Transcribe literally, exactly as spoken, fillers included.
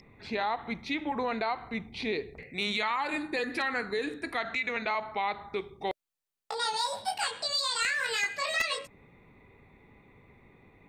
யா பிச்சி போடுவேன்டா பிச்சு. நீ யாருன்னு தெரிஞ்சா நான் வெல்த் கட்டிடுவேன்டா பாத்துக்கோ.